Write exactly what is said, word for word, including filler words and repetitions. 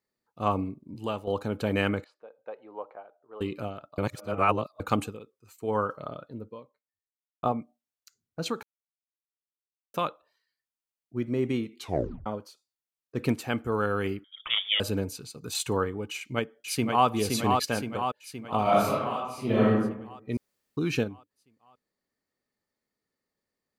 um, level kind of dynamics that, that you look at really, uh, that I'll come to the, the fore uh, in the book. Um, as we're thought we'd maybe talk about the contemporary resonances of this story, which might seem might obvious seem to an extent, seem but seem uh, you know, in conclusion,